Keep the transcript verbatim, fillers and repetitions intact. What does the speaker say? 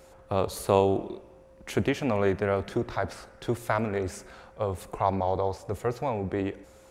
Uh, so traditionally, there are two types, two families of crop models. The first one would be